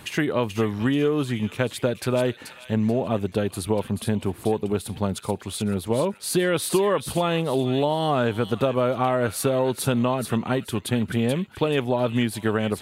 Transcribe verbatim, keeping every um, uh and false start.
History of the Reels, you can catch that today, and more other dates as well from ten till four at the Western Plains Cultural Centre as well. Sierra Store are playing live at the Dubbo R S L tonight from eight till ten p m. Plenty of live music around.